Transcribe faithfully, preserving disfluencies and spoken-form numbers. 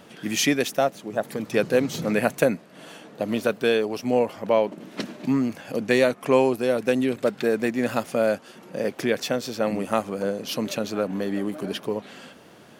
If you see the stats, we have twenty attempts and they had ten. That means that it was more about mm, they are close, they are dangerous, but uh, they didn't have uh, uh, clear chances, and we have uh, some chances that maybe we could score.